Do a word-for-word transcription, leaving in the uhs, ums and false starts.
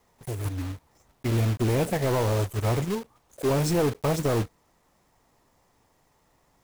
va dir, i l'empleat acabava d'aturar-lo quasi al pas del